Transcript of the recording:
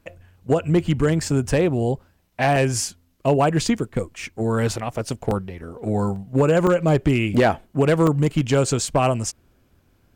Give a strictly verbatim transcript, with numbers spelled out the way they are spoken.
what Mickey brings to the table as a wide receiver coach or as an offensive coordinator or whatever it might be. Yeah. Whatever Mickey Joseph's spot on the